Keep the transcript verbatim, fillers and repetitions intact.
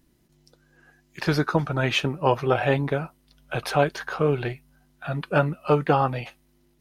It is a combination of Lehenga, a tight choli and an odhani.